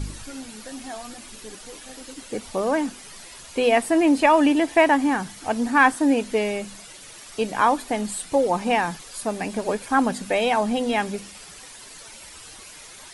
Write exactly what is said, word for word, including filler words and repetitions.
Den her under, på, det, det prøver jeg. Det er sådan en sjov lille fætter her, og den har sådan et, øh, et afstandsspor her, som man kan rykke frem og tilbage, afhængig af om vi